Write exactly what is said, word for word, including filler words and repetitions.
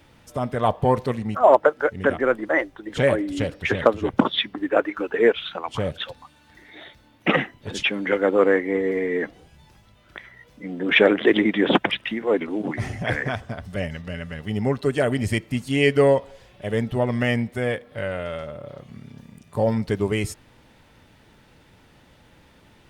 stante l'apporto limitato. No, per, per gradimento, dico, certo, poi certo, c'è certo, stata certo. la possibilità di godersela, certo. ma insomma, se c'è un giocatore che induce al delirio sportivo è lui. bene, bene, bene, quindi molto chiaro. Quindi se ti chiedo eventualmente eh, Conte dovesse